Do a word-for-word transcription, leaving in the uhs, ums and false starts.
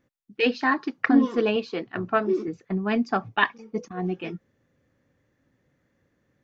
They shouted consolation and promises and went off back to the town again.